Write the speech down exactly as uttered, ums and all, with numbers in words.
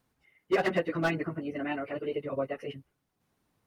The attempt had to combine the companies in a manner calculated to avoid taxation.